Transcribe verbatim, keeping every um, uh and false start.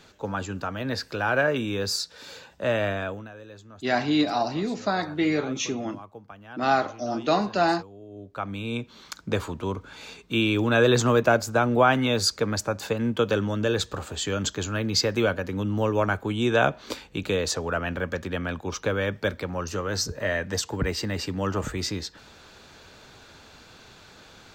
com a Ajuntament és clara i és eh, una de les nostres... Ja, hier al heel vaak beren zien, maar ondanta... camí de futur. I una de les novetats d'enguany és que hem estat fent tot el món de les professions, que és una iniciativa que ha tingut molt bona acollida i que segurament repetirem el curs que ve perquè molts joves eh, descobreixin així molts oficis.